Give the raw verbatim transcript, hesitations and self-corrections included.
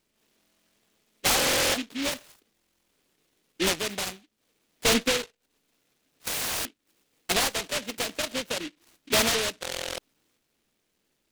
G P S November twenty about the twenty twenty